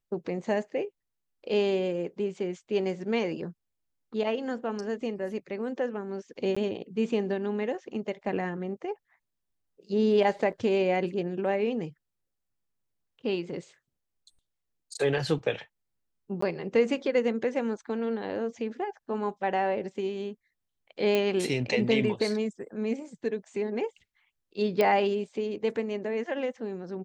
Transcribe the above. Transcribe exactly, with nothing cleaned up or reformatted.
tú pensaste, eh, dices, tienes medio. Y ahí nos vamos haciendo así preguntas, vamos eh, diciendo números intercaladamente y hasta que alguien lo adivine. ¿Qué dices? Suena súper. Bueno, entonces si quieres empecemos con una de dos cifras como para ver si el- Sí, entendiste entendimos. mis, mis instrucciones y ya ahí sí, dependiendo de eso, le subimos un